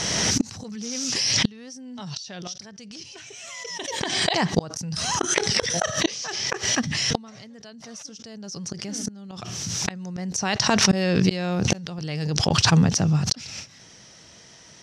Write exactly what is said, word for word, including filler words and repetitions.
Problem lösen. Ach, Sherlock. Strategie. Ja, Watson. Um am Ende dann festzustellen, dass unsere Gäste nur noch einen Moment Zeit hat, weil wir dann doch länger gebraucht haben als erwartet.